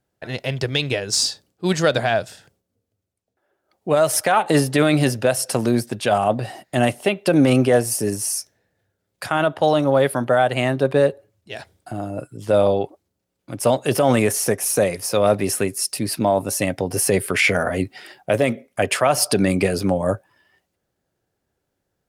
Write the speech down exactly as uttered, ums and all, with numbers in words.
and, and Dominguez. Who would you rather have? Well, Scott is doing his best to lose the job, and I think Dominguez is kind of pulling away from Brad Hand a bit. Yeah. Uh, though it's o- it's only a sixth save, so obviously it's too small of a sample to say for sure. I I think I trust Dominguez more.